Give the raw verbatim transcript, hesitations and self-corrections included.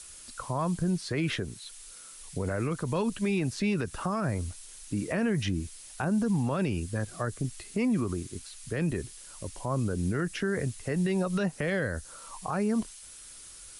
compensations. When I look about me and see the time, the energy, and the money that are continually expended upon the nurture and tending of the hair, I am